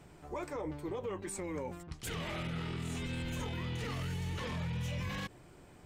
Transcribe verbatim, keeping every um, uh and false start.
Welcome to another episode of